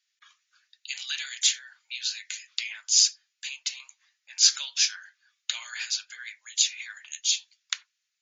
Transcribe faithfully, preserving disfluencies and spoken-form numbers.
In literature, music, dance, painting, and sculpture, Dar has a very rich heritage.